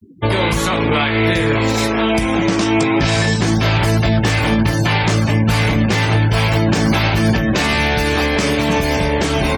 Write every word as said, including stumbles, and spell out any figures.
Goes something like this.